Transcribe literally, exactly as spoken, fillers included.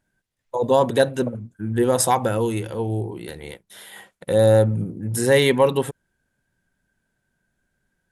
الموضوع بجد بيبقى صعب قوي، او يعني آم، زي برضو